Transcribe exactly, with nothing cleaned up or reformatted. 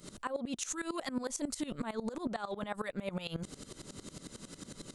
I will be true and listen to my little bell whenever it may ring.